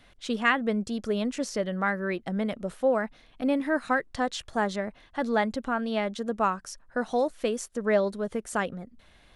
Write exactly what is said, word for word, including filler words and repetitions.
She had been deeply interested in Marguerite a minute before, and in her heart-touched pleasure had leant upon the edge of the box, her whole face thrilled with excitement.